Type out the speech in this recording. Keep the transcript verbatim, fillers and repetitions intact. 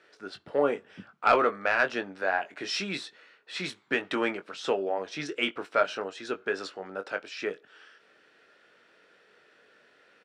to this point, I would imagine that, because she's she's been doing it for so long. She's a professional. She's a businesswoman, that type of shit.